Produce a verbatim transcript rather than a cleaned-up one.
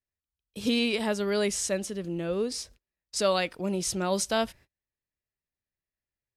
he has a really sensitive nose. So, like, when he smells stuff,